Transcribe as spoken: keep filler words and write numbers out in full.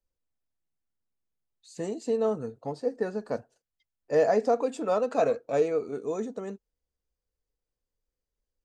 Sim, sim, não, né, com certeza, cara. É, aí só continuando, cara, aí eu eu hoje eu também